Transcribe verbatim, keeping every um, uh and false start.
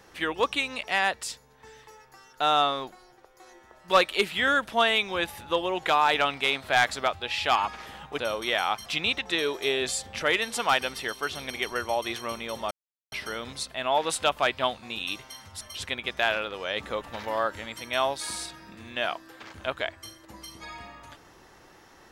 if you're looking at, uh, like, if you're playing with the little guide on GameFAQs about the shop, so yeah, what you need to do is trade in some items here. First, I'm going to get rid of all these Roneal mushrooms and all the stuff I don't need. So just going to get that out of the way. Kokoma bark, anything else? No. Okay.